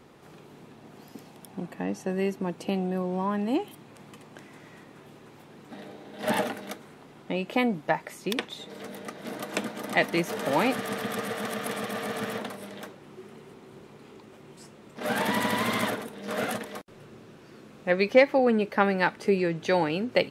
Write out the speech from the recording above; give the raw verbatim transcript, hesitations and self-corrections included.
Okay, so there's my ten mil line there. Now you can backstitch at this point. Now be careful when you're coming up to your join that